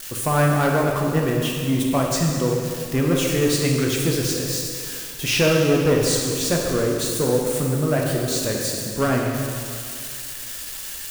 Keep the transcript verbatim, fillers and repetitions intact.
The fine ironical image used by Tyndall, the illustrious English physicist, to show the abyss which separates thought from the molecular states of the brain.